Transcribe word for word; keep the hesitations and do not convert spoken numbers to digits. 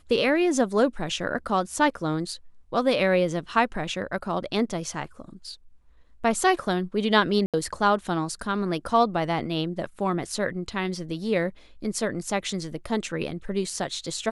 The areas of low pressure are called cyclones, while the areas of high pressure are called anticyclones. By cyclone, we do not mean those cloud funnels commonly called by that name that form at certain times of the year in certain sections of the country and produce such destruction